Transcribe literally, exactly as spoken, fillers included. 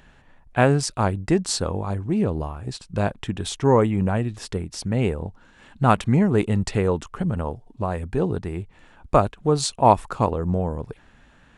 As I did so, I realized that to destroy United States Mail not merely entailed criminal liability, but was off-color morally.